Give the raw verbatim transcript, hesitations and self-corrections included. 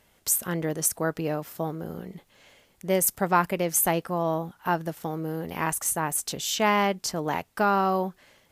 under the Scorpio full moon. This provocative cycle of the full moon asks us to shed, to let go,